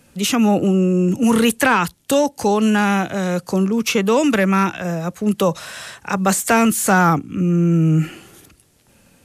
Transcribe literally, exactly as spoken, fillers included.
diciamo un, un ritratto con, eh, con luce ed ombre, ma eh, appunto abbastanza mh,